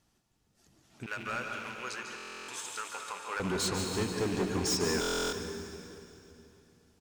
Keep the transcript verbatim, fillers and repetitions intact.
Là-bas, de nombreux habitants souffrent d'importants problèmes de santé tels des cancers.